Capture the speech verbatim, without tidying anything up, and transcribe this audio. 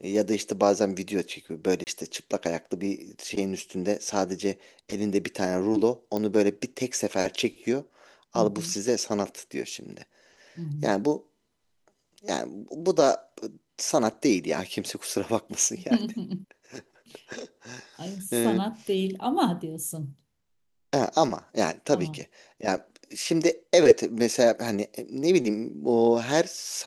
E, Ya da işte bazen video çekiyor. Böyle işte çıplak ayaklı bir şeyin üstünde sadece elinde bir tane rulo. Onu böyle bir tek sefer çekiyor. Hı Al bu hı. size sanat diyor şimdi. Hı hı. Yani bu yani bu bu da sanat değil ya. Kimse kusura bakmasın yani. Ay, Ee, sanat değil ama diyorsun. Ha, ama yani tabii Ama. ki. Ya şimdi evet mesela hani e, ne bileyim o her